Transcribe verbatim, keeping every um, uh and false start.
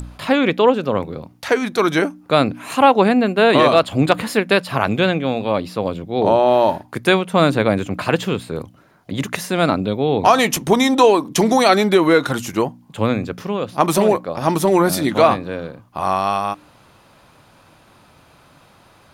타율이 떨어지더라고요. 타율이 떨어져요? 그러니까 하라고 했는데 어. 얘가 정작 했을 때 잘 안 되는 경우가 있어가지고 어. 그때부터는 제가 이제 좀 가르쳐줬어요. 이렇게 쓰면 안 되고. 아니 본인도 전공이 아닌데 왜 가르쳐줘? 저는 이제 프로였어요. 한번 성공, 한번 성공을 했으니까. 네, 저는 이제 아.